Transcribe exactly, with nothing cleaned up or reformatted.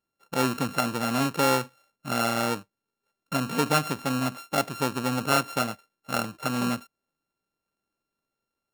or you can find it on Anchor, uh, and play back for the next episodes of In the Podcast, um, coming next